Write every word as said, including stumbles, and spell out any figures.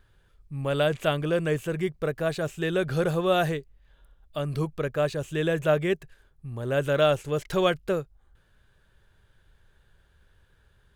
मला चांगलं नैसर्गिक प्रकाश असलेलं घर हवं आहे. अंधुक प्रकाश असलेल्या जागेत मला जरा अस्वस्थ वाटतं.